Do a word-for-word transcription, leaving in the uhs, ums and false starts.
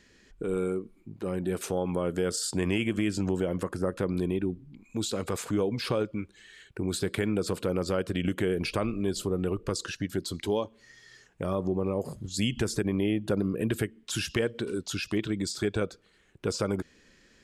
äh, da in der Form war, wäre es Nene gewesen, wo wir einfach gesagt haben, Nene, du musst einfach früher umschalten. Du musst erkennen, dass auf deiner Seite die Lücke entstanden ist, wo dann der Rückpass gespielt wird zum Tor. Ja, wo man auch sieht, dass der Nene dann im Endeffekt zu spät, äh, zu spät registriert hat, dass da eine